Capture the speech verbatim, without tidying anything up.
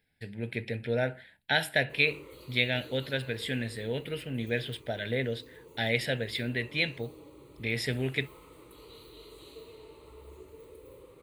el bloque temporal, hasta que llegan otras versiones de otros universos paralelos a esa versión de tiempo de ese bloque